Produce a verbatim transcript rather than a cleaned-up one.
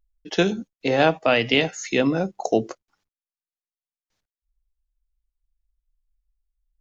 er bei der Firma Krupp.